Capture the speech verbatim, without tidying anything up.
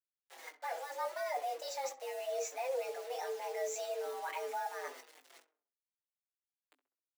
But for example, they teach us theories, then we have to make a magazine or whatever lah.